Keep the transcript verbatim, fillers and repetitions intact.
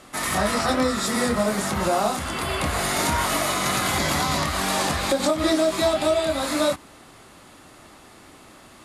많이 참여해 주시길 바라겠습니다. 자, 청계산대학파를 마지막